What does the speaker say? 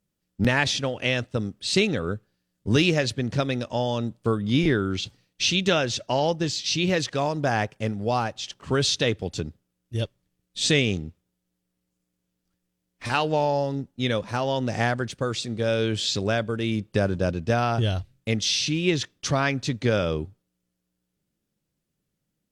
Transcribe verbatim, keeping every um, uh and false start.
national anthem singer. Lee has been coming on for years. She does all this. She has gone back and watched Chris Stapleton yep. sing. How long, you know, how long the average person goes, celebrity, da da da da da. Yeah. And she is trying to go